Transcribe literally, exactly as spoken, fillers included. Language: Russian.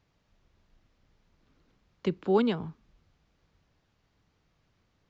ты понял